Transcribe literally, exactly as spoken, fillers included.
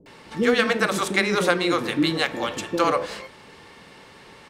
Y obviamente a nuestros queridos amigos de Viña Concha y Toro,